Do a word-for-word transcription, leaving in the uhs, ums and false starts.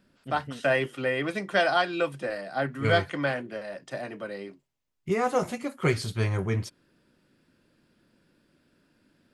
back safely. It was incredible. I loved it. I'd Good. recommend it to anybody. Yeah, I don't think of Greece as being a winter